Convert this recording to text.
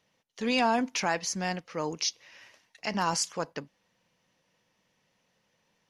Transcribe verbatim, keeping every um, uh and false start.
Three armed tribesmen approached and asked what the